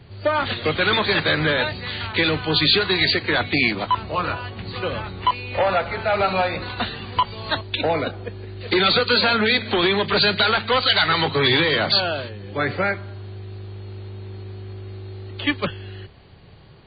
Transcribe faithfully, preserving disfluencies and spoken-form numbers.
Pero tenemos que entender que la oposición tiene que ser creativa. Hola. Hola, ¿quién está hablando ahí? Hola. Y nosotros en San Luis pudimos presentar las cosas, ganamos con ideas. Wi-Fi. ¿Qué pasa?